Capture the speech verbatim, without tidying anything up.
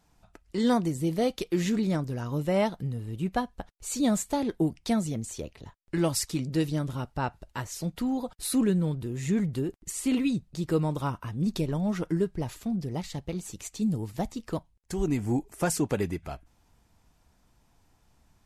L'un des évêques, Julien de la Rovère, neveu du pape, s'y installe au quinzième siècle. Lorsqu'il deviendra pape à son tour, sous le nom de Jules deux, c'est lui qui commandera à Michel-Ange le plafond de la chapelle Sixtine au Vatican. Tournez-vous face au palais des papes.